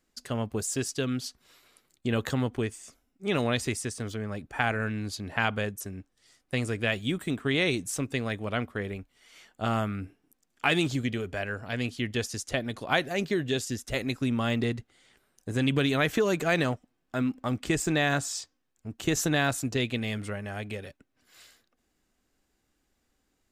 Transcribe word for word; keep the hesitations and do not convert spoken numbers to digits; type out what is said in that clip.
come up with systems, you know, come up with, you know, when I say systems, I mean like patterns and habits and things like that. You can create something like what I'm creating. Um, I think you could do it better. I think you're just as technical. I, I think you're just as technically minded as anybody. And I feel like I know I'm, I'm kissing ass. I'm kissing ass and taking names right now. I get it.